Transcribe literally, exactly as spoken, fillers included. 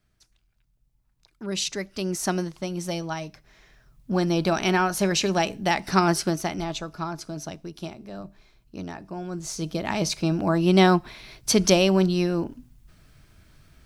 restricting some of the things they like when they don't. And I don't say restrict like that consequence, that natural consequence, like we can't go, you're not going with us to get ice cream. Or, you know, today when you